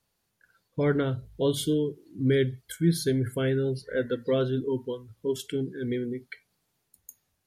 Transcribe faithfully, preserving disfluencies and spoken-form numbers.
Horna also made three semi-finals at the Brazil Open, Houston and Munich.